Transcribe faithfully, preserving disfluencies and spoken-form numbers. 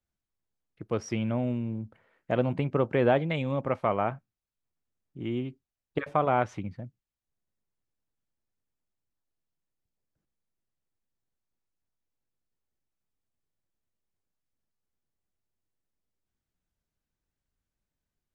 Tipo assim, não, ela não tem propriedade nenhuma pra falar e quer falar assim, sabe?